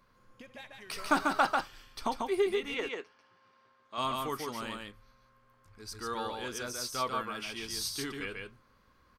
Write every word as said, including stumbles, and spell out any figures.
Get back here, don't, don't be an idiot. idiot. Uh, unfortunately, this girl, this girl is, is as stubborn as she is stupid. stupid.